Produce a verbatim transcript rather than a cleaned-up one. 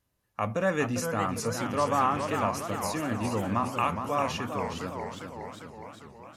A breve distanza si trova anche la stazione di Roma Acqua Acetosa.